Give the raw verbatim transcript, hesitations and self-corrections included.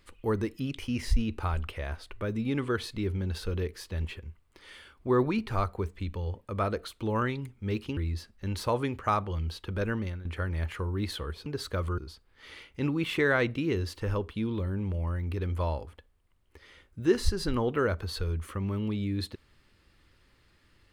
or the E T C podcast by the University of Minnesota Extension, where we talk with people about exploring, making trees, and solving problems to better manage our natural resources and discoveries, and we share ideas to help you learn more and get involved. This is an older episode from when we used